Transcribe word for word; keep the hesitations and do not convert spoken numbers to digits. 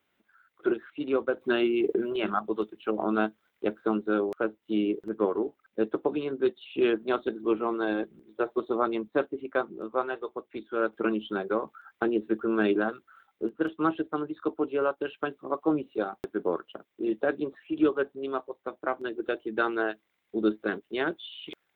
których w chwili obecnej nie ma, bo dotyczą one, jak sądzę, kwestii wyboru. To powinien być wniosek złożony z zastosowaniem certyfikowanego podpisu elektronicznego, a nie zwykłym mailem. Zresztą nasze stanowisko podziela też Państwowa Komisja Wyborcza. Tak więc w chwili obecnej nie ma podstaw prawnych, by takie dane udostępniać.